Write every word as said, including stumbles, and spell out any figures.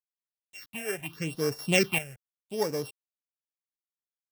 fear because they're sniping for those